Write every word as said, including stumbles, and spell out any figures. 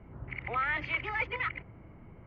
One, two, if you like